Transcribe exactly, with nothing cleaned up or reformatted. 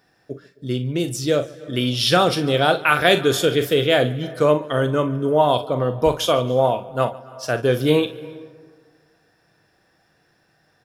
les médias, les gens en général arrêtent de se référer à lui comme un homme noir, comme un boxeur noir. Non, ça devient